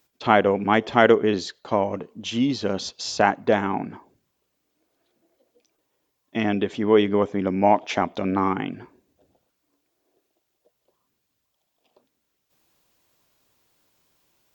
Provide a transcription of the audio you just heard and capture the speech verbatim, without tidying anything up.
title. My title is called Jesus Sat Down. And if you will, you go with me to Mark chapter nine.